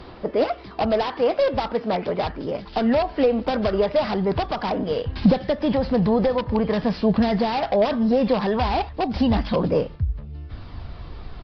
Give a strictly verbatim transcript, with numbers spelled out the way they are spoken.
और मिलाते हैं तो ये वापस मेल्ट हो जाती है। और लो फ्लेम पर बढ़िया से हलवे को पकाएंगे जब तक कि जो उसमें दूध है वो पूरी तरह से सूख ना जाए और ये जो हलवा है वो घी ना छोड़ दे।